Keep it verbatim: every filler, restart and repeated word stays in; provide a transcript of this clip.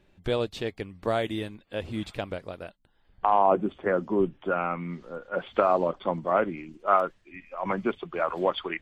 Belichick and Brady and a huge comeback like that? Oh, just how good um, a star like Tom Brady. Uh, I mean, just to be able to watch what he